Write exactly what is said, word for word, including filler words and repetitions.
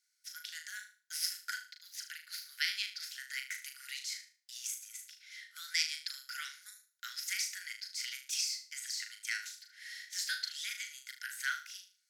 от леда, звукът от съприкосновението с леда е категоричен и истински. Вълнението е огромно, а усещането, че летиш, е зашеметяващо. Защото ледените парзалки